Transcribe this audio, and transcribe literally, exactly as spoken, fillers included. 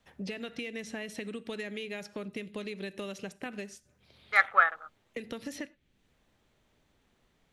¿Ya no tienes a ese grupo de amigas con tiempo libre todas las tardes? De acuerdo. Entonces